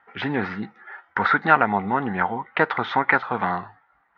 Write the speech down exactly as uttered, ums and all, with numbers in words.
Ginosy pour soutenir l'amendement numéro quatre cent quatre-vingt-un.